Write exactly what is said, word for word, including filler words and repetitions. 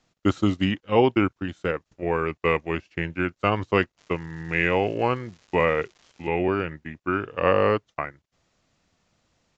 This is the Elder preset for the voice changer. It sounds like the male one, but slower and deeper. Uh, it's fine.